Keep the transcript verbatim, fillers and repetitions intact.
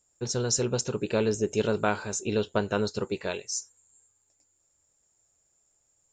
Son las selvas tropicales de tierras bajas y los pantanos tropicales.